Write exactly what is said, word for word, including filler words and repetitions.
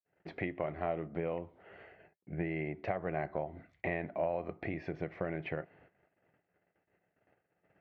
to people on how to build the tabernacle and all the pieces of furniture.